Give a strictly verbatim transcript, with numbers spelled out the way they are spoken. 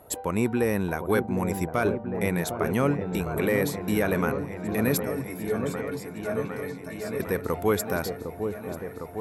disponible en la web municipal en español, inglés y alemán. En esta edición de propuestas